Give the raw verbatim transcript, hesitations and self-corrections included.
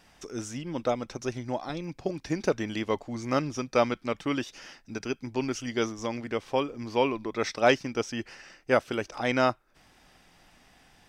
sieben und damit tatsächlich nur einen Punkt hinter den Leverkusenern, sind damit natürlich in der dritten Bundesliga-Saison wieder voll im Soll und unterstreichen, dass sie ja vielleicht einer